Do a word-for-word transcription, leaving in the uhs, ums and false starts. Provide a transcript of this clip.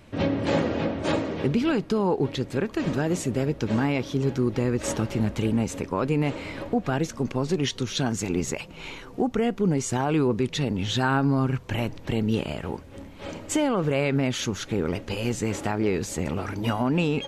Bilo je to u četvrtak dvadeset devetog maja hiljadu devetsto trinaeste. godine u pariskom pozorištu Champs-Élysées, u prepunoj sali uobičajeni žamor pred premijeru. Celo vreme šuškaju lepeze, stavljaju se lornjoni,